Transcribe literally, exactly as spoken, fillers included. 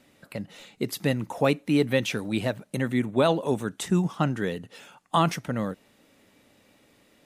And it's been quite the adventure. We have interviewed well over two hundred entrepreneurs.